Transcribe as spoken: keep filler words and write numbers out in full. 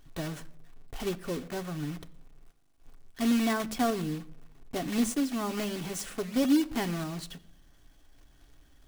of petticoat government, I may now tell you that Missus Romaine has forbidden Penrose to